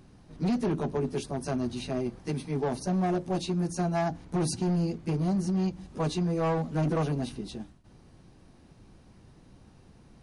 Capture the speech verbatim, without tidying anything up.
nie tylko polityczną cenę dzisiaj tym śmigłowcem, ale płacimy cenę polskimi pieniędzmi, płacimy ją najdrożej na świecie.